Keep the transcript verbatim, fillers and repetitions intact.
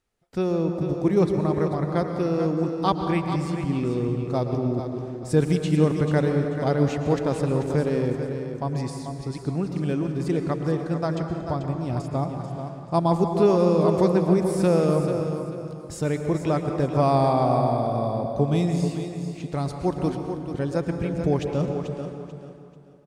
cu bucurie, spun, am remarcat un upgrade vizibil în cadrul serviciilor pe care a reușit poșta să le ofere, am zis, să zic, în ultimele luni de zile, cam de când a început pandemia asta. Am avut, am fost nevoit să, să recurg la câteva comenzi și transporturi realizate prin poștă,